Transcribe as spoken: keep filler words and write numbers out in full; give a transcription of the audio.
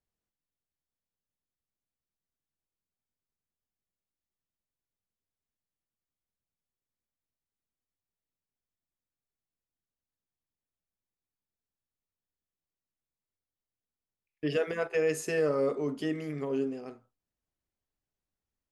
T'es jamais intéressé euh, au gaming en général.